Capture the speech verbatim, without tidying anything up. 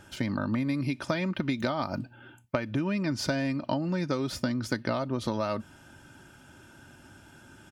blasphemer, meaning he claimed to be God by doing and saying only those things that God was allowed.